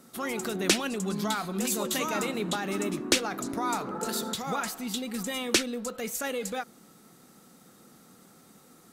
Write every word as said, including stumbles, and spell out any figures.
Friend, cause that money will drive him. He gon' take out anybody that he feel like a problem. Watch these niggas, they ain't really what they say they about.